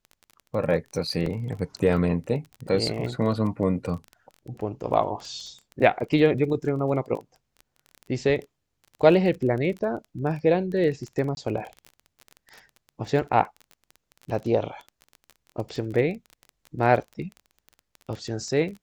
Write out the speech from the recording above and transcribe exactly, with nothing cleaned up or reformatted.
Correcto, sí, efectivamente. Entonces Bien, somos un punto. un punto, vamos. Ya, aquí yo, yo encontré una buena pregunta. Dice, ¿cuál es el planeta más grande del sistema solar? Opción A, la Tierra. Opción B, Marte. Opción C,